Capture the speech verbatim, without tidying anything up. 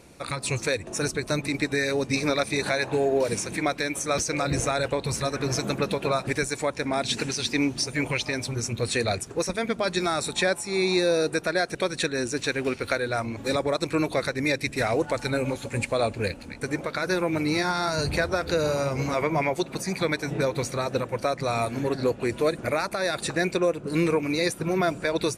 Alți șoferi, să respectăm timpii de odihnă la fiecare două ore, să fim atenți la semnalizarea pe autostradă, pentru că se întâmplă totul la viteze foarte mari și trebuie să știm, să fim conștienți unde sunt toți ceilalți. O să avem pe pagina asociației detaliate toate cele zece reguli pe care le-am elaborat împreună cu Academia Titi Aur, partenerul nostru principal al proiectului. Din păcate, în România, chiar dacă avem, am avut puțin kilometri de autostradă raportat la numărul de locuitori, rata accidentelor în România este mult mai pe autostradă